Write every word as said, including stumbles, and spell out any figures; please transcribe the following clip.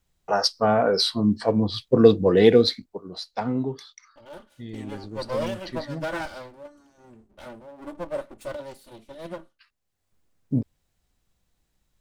Raspa son famosos por los boleros y por los tangos. Ajá. ¿Y Eh, me, les me gusta podés muchísimo. recomendar a algún, algún grupo para escuchar de ese género?